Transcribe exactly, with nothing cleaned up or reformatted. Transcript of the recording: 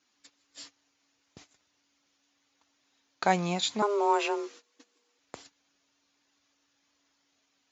конечно можем